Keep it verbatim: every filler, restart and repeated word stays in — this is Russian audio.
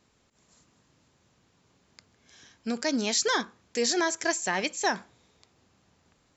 ну конечно ты же нас красавица